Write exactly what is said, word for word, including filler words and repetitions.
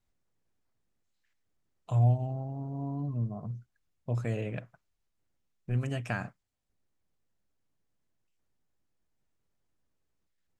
อ๋อโอเคเป็นบรรยากาศ